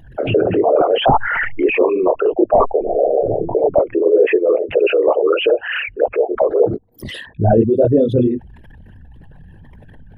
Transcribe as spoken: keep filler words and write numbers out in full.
encima de la mesa, y eso nos preocupa como, como partido que defiende los intereses de los obulenses, nos preocupa. La Diputación solicita